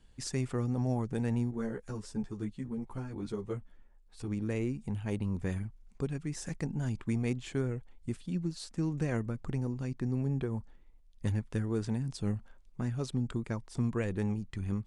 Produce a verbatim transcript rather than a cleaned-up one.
Be safer on the moor than anywhere else until the hue and cry was over, so we lay in hiding there. But every second night we made sure if he was still there by putting a light in the window, and if there was an answer, my husband took out some bread and meat to him,